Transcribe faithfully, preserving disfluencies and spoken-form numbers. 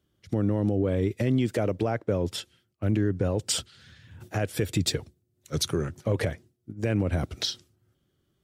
more normal way, and you've got a black belt under your belt at fifty-two. That's correct. Okay. Then what happens?